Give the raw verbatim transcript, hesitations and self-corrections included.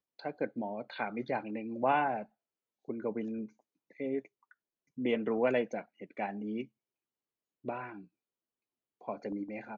ถ้าเกิดหมอถามอีกอย่างหนึ่งว่าคุณกวินได้เรียนรู้อะไรจากเหตุการณ์นี้บ้างพอจะมีไหมครับ